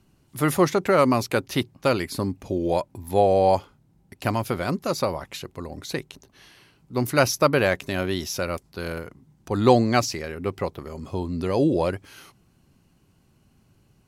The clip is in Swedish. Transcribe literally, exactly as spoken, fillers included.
För det första tror jag man ska titta liksom på vad kan man förvänta sig av aktier på lång sikt. De flesta beräkningar visar att eh, på långa serier, då pratar vi om hundra år,